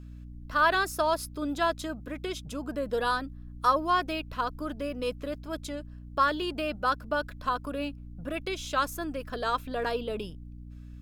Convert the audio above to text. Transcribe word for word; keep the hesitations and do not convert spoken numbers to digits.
ठारां सौ सतुंजा च ब्रिटिश जुग दे दुरान, आउवा दे ठाकुर दे नेतृत्व च पाली दे बक्ख बक्ख ठाकुरें ब्रिटिश शासन दे खलाफ लड़ाई लड़ी।